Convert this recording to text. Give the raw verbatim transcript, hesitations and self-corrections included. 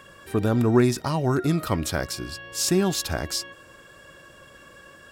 for them to raise our income taxes, sales tax,